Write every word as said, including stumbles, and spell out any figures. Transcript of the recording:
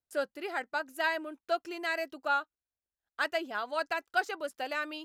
सत्री हाडपाक जाय म्हूण तकली ना रे तुका? आतां ह्या वोतांत कशे बसतले आमी?